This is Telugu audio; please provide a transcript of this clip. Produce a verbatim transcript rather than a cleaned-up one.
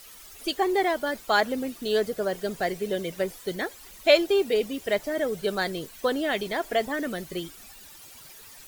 సికందరాబాద్ పార్లమెంట్ నియోజకవర్గం పరిధిలో నిర్వహిస్తున్న హెల్దీ బేబీ ప్రచార ఉద్యమాన్ని కొనియాడిన ప్రధానమంత్రి.